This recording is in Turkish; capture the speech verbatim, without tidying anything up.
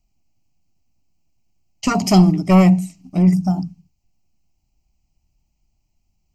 Çok tanıdık, evet. O yüzden.